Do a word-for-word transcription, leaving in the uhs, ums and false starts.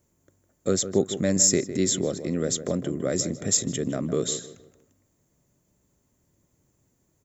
A spokesman said this was in response to rising passenger numbers.